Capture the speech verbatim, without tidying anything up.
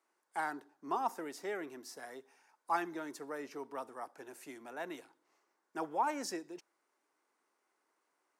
And Martha is hearing him say, I'm going to raise your brother up in a few millennia. Now, why is it that